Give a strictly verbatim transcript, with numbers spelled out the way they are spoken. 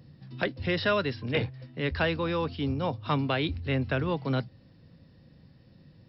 はい、弊社はですね、えー、介護用品の販売レンタルを行って